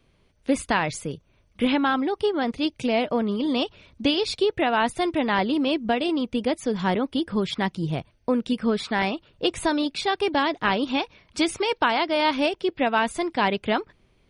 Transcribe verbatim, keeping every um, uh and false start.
विस्तार से। गृह मामलों की मंत्री क्लेयर ओनील ने देश की प्रवासन प्रणाली में बड़े नीतिगत सुधारों की घोषणा की है। उनकी घोषणाएं एक समीक्षा के बाद आई हैं, जिसमें पाया गया है कि प्रवासन कार्यक्रम